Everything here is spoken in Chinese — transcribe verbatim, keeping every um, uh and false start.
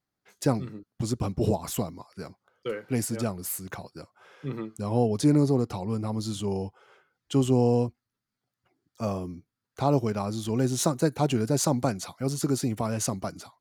这样不是很不划算嘛？这样对，类似这样的思考这样。嗯哼，然后我记得那个时候的讨论，他们是说，就是说，嗯，他的回答是说，类似上在他觉得在上半场，要是这个事情发生在上半场，